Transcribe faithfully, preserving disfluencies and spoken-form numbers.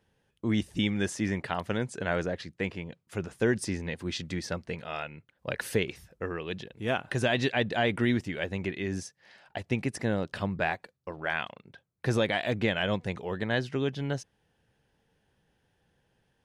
we theme this season confidence, and I was actually thinking for the third season if we should do something on like faith or religion. Yeah, because I, just, I I agree with you. I think it is. I think it's gonna come back around because, like, I, again, I don't think organized religion necessarily.